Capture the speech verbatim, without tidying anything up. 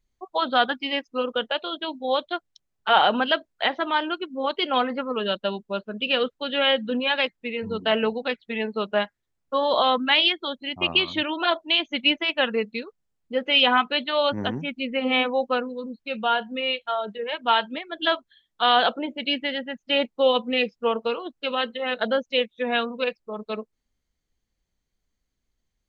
वो बहुत ज्यादा चीजें एक्सप्लोर करता है, तो जो बहुत अ, मतलब ऐसा मान लो कि बहुत ही नॉलेजेबल हो जाता है वो पर्सन, ठीक है, उसको जो है दुनिया का एक्सपीरियंस होता है, हम्म। लोगों का एक्सपीरियंस होता है। तो अ, मैं ये सोच रही थी हाँ कि हाँ। शुरू में अपने सिटी से ही कर देती हूँ, जैसे यहाँ पे जो हम्म। अच्छी चीजें हैं वो करूँ, और उसके बाद में अ, जो है बाद में मतलब अ, अपनी सिटी से जैसे स्टेट को अपने एक्सप्लोर करूँ, उसके बाद जो है अदर स्टेट जो है उनको एक्सप्लोर करूँ।